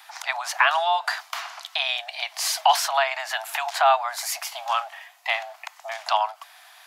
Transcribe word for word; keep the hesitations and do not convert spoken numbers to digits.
It was analog in its oscillators and filter, whereas the sixty-one then moved on